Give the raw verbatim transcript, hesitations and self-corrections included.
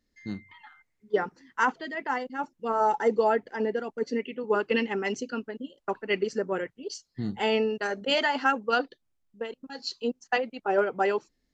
Hmm. Yeah. After that, I have uh, I got another opportunity to work in an M N C company, Doctor Reddy's Laboratories, hmm. and uh, there I have worked very much inside the bio bio